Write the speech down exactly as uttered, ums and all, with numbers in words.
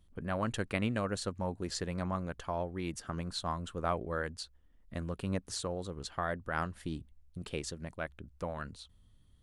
But no one took any notice of Mowgli sitting among the tall reeds humming songs without words, and looking at the soles of his hard brown feet in case of neglected thorns.